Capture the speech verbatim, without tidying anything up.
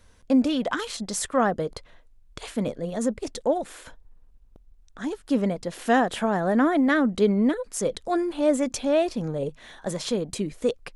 Indeed, I should describe it definitely as a bit off. I have given it a fair trial, and I now denounce it unhesitatingly as a shade too thick.